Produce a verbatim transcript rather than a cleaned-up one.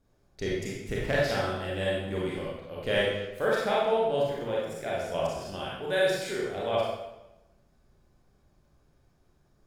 to, to, to catch on, and then you'll be hooked, okay? First couple, most people are like, this guy's lost his mind. Well, that is true. I lost